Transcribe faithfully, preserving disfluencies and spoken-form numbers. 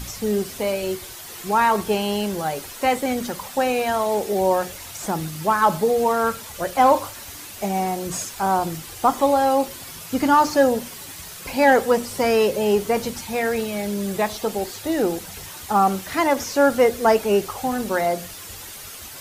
to, say, wild game like pheasant or quail or some wild boar or elk and um, buffalo. You can also pair it with, say, a vegetarian vegetable stew. Um, kind of serve it like a cornbread